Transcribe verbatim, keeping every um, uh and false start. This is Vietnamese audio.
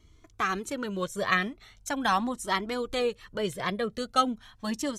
tám trên mười một dự án, trong đó một dự án bê o tê, bảy dự án đầu tư công với chiều